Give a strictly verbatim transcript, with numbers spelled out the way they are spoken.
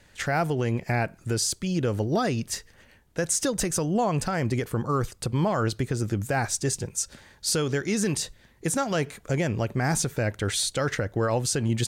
traveling at the speed of light, that still takes a long time to get from Earth to Mars because of the vast distance. So there isn't, it's not like, again, like Mass Effect or Star Trek, where all of a sudden you just